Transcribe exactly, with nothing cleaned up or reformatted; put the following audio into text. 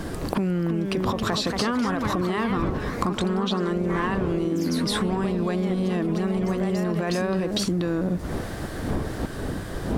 qu'on, qui est propre à chacun. Moi, la première, quand on mange un animal, on est souvent éloigné, bien éloigné de nos valeurs et puis de...